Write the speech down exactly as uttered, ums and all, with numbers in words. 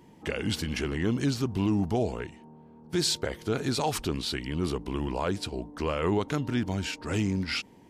Ghost in Gillingham is the Blue Boy. This spectre is often seen as a blue light or glow accompanied by strange,